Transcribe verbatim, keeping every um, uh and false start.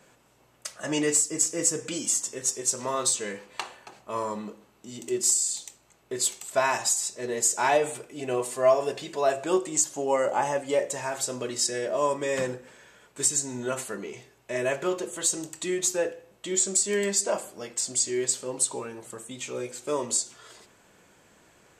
I mean, it's it's it's a beast. It's it's a monster. Um, it's it's fast, and it's I've you know for all of the people I've built these for, I have yet to have somebody say, "Oh man, this isn't enough for me." And I've built it for some dudes that do some serious stuff, like some serious film scoring for feature-length films.